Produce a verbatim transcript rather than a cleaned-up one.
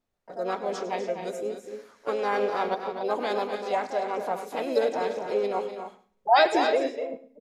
Danach wollte ich schon gar nicht mehr wissen. Und dann äh, war noch mehr, und dann wurde die Jagd ja irgendwann verpfändet. Da habe ich dann irgendwie noch, wollte ich